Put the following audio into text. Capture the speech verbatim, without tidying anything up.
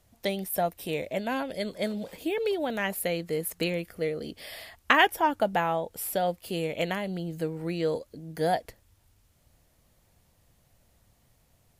things self-care. And I'm and, and hear me when I say this very clearly. I talk about self-care, and I mean the real gut